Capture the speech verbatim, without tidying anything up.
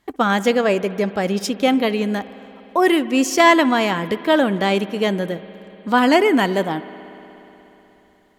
പാചക വൈദഗ്ധ്യം പരീക്ഷിക്കാൻ കഴിയുന്ന ഒരു വിശാലമായ അടുക്കള ഉണ്ടായിരിക്കുക എന്നത് വളരെ നല്ലതാണ്.